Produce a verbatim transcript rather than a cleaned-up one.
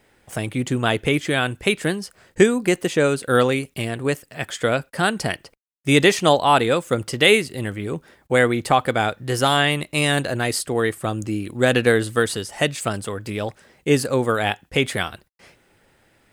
Thank you to my Patreon patrons who get the shows early and with extra content. The additional audio from today's interview, where we talk about design and a nice story from the Redditors versus hedge funds ordeal, is over at Patreon.